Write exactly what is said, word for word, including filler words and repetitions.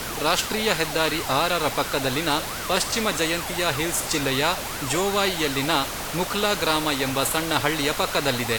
ರಾಷ್ಟ್ರೀಯ ಹೆದ್ದಾರಿ ಆರರ ಪಕ್ಕದಲ್ಲಿನ ಪಶ್ಚಿಮ ಜಯಂತಿಯಾ ಹಿಲ್ಸ್ ಜಿಲ್ಲೆಯ ಜೋವಾಯಿಯಲ್ಲಿನ ಮುಖ್ಲಾ ಗ್ರಾಮ ಎಂಬ ಸಣ್ಣ ಹಳ್ಳಿಯ ಪಕ್ಕದಲ್ಲಿದೆ.